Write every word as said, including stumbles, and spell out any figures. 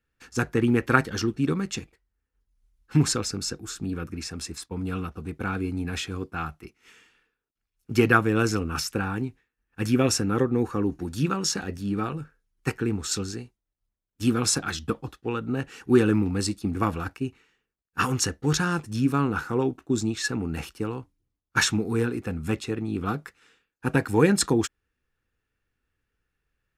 za kterým je trať a žlutý domeček. Musel jsem se usmívat, když jsem si vzpomněl na to vyprávění našeho táty. Děda vylezl na stráň a díval se na rodnou chalupu. Díval se a díval, tekly mu slzy. Díval se až do odpoledne, ujeli mu mezi tím dva vlaky a on se pořád díval na chaloupku, z níž se mu nechtělo, až mu ujel i ten večerní vlak a tak vojenskou